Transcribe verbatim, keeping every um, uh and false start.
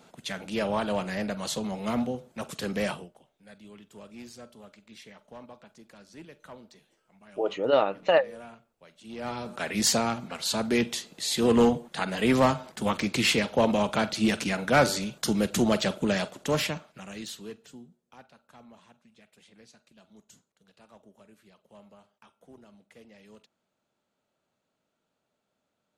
kuchangia wale wanaenda masomo ng'ambo na kutembea huko. Na ndio ulituagiza tuhakikishe ya kwamba katika zile county ambayo 我觉得在 Wajia, Garissa, Marsabit, Isiolo, Tana River, tuhakikishe ya kwamba wakati ya kiangazi tumetuma chakula ya kutosha, na rais wetu hata kama hatujatosheleza kila mtu, tungetaka kukarifu ya kwamba hakuna Mkenya yote